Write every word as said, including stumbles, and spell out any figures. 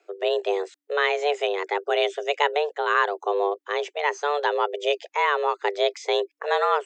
bem intenso. Mas enfim, até por isso fica bem claro como a inspiração da Moby Dick é a Mocha Dixon. A menor